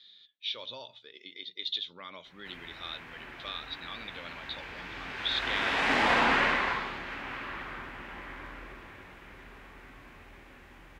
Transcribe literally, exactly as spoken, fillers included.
shot off. It, it, it's just run off really, really hard and really, really fast. Now I'm going to go into my top one hundred scan.